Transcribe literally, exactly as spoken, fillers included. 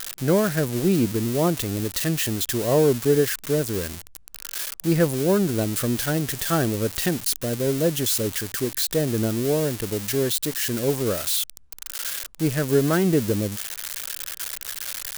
nor have we been wanting in attentions to our British brethren. We have warned them from time to time of attempts by their legislature to extend an unwarrantable jurisdiction over us. We have reminded them of